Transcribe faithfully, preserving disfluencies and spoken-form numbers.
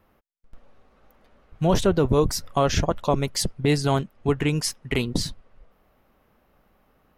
Most of the works are short comics based on Woodring's dreams.